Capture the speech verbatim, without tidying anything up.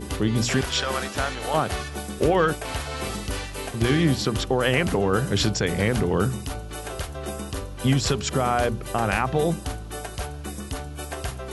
where you can stream the show anytime you want. Or do you subs or and or I should say and or you subscribe on Apple,